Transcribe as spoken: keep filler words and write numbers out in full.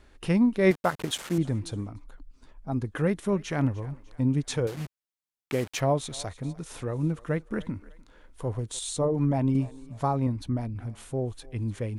king gave back his freedom to Monk, and the grateful general, in return, gave Charles the Second the throne of Great Britain, for which so many valiant men had fought in vain.